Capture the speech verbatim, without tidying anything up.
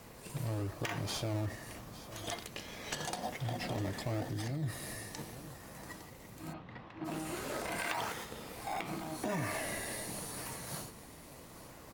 Already put it in the center. Okay, try my clamp again.